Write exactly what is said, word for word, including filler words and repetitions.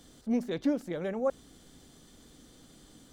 มึงเสียชื่อเสียงเลยนะเว้ย